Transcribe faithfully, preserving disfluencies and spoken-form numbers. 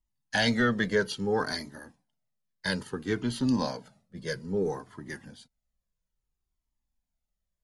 Anger begets more anger, and forgiveness and love beget more forgiveness.